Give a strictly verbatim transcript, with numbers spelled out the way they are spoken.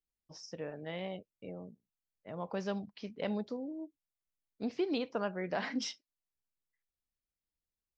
mostra, né? Eu, é uma coisa que é muito infinita, na verdade.